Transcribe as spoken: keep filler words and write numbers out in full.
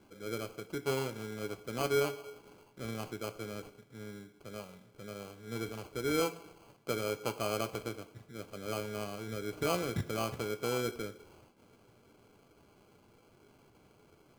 Desde el estatuto, en el escenario, en una situación que no, que no, no hubiésemos querido, pero esto ahora pues eso, de generar una, una edición, esperar sobre todo de que